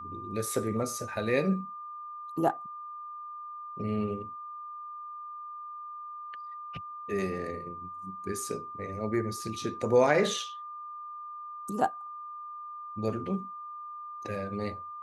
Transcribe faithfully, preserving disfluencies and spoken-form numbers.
لسه بيمثل حاليا؟ لا. مم. إيه. لسه يعني هو بيمثلش؟ طب هو عايش لا. برضو؟ تمام.